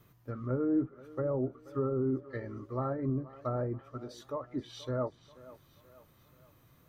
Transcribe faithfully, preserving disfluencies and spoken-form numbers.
The move fell through and Blaine played for the Scottish South.